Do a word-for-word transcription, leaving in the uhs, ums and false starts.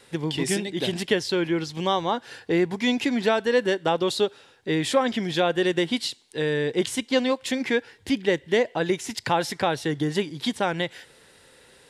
Bu, bugün ikinci kez söylüyoruz bunu ama e, bugünkü mücadelede, daha doğrusu e, şu anki mücadelede hiç e, eksik yanı yok. Çünkü Piglet'le Alexic karşı karşıya gelecek iki tane